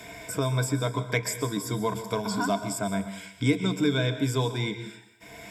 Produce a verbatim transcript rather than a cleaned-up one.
Sledujeme si to ako textový súbor, v ktorom sú zapísané jednotlivé epizódy